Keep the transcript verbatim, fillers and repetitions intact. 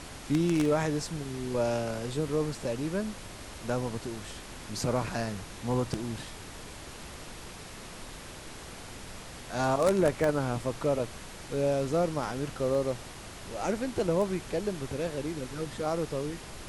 في واحد اسمه جون راموس تقريبا، ده ما بطيقوش بصراحه، يعني ما بطيقوش. اقول لك انا هفكرك، ظهر مع امير كرارة، وعارف انت اللي هو بيتكلم بطريقه غريبه كده وشعره طويل.